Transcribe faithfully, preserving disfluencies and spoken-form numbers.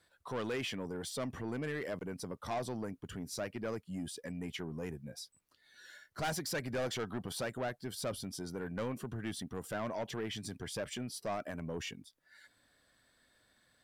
correlational, there is some preliminary evidence of a causal link between psychedelic use and nature-relatedness. Classic psychedelics are a group of psychoactive substances that are known for producing profound alterations in perceptions, thought, and emotions.